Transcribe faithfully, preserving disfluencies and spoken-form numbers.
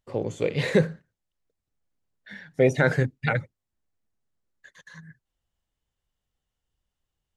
口水，非常的脏。